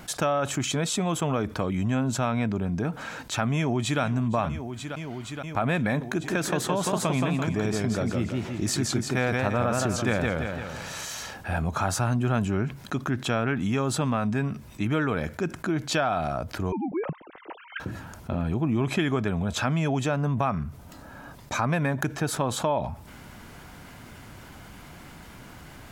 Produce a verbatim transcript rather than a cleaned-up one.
스타 출신의 싱어송라이터 윤현상의 노래인데요. 잠이 오질 않는 밤. 밤의 맨 끝에 서서 서성이는 그대의 생각이 있을 끝에 다다랐을 때 에, 뭐 가사 한 줄 한 줄 끝 글자를 이어서 만든 이별 노래 끝 글자 들어. 어, 요걸 이렇게 읽어야 되는구나. 잠이 오지 않는 밤. 밤의 맨 끝에 서서